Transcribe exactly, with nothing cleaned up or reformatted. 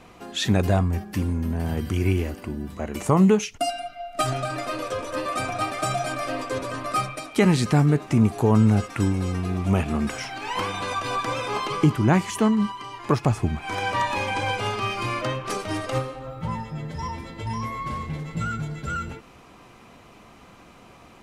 συναντάμε την εμπειρία του παρελθόντος και αναζητάμε την εικόνα του μέλλοντος. Ή τουλάχιστον προσπαθούμε.